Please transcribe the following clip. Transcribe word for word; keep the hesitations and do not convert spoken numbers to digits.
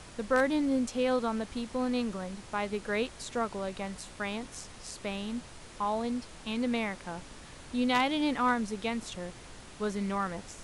The burden entailed on the people in England by the great struggle against France, Spain, Holland, and America, united in arms against her, was enormous.